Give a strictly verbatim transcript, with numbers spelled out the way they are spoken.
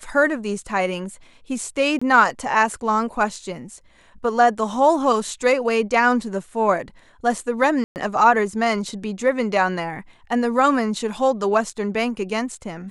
heard of these tidings, he stayed not to ask long questions, but led the whole host straightway down to the ford, lest the remnant of Otter's men should be driven down there, and the Romans should hold the western bank against him.